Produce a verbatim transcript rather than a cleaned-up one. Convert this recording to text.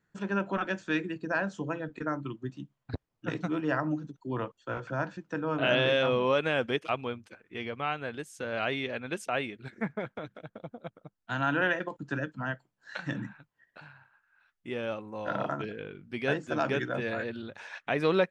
كده الكوره جت في رجلي كده، عيل صغير كده عند ركبتي، لقيته بيقول لي يا عم هات الكوره. ف- فعارف انت اللي هو انا بقيت أه عمه. وانا بقيت عمو امتى يا جماعه؟ انا لسه عيل، انا لسه عيل. انا لولا لعيبه كنت لعبت معاكم يعني. يا الله، ب- آه، بجد عايز العب يا بجد جدعان معاكم. ال... عايز اقول لك